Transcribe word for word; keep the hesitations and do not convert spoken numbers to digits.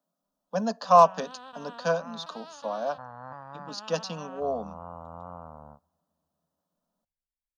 When the carpet and the curtains caught fire, it was getting warm.